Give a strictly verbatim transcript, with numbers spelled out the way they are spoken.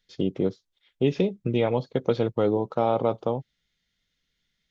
sitios. Y sí, digamos que pues el juego cada rato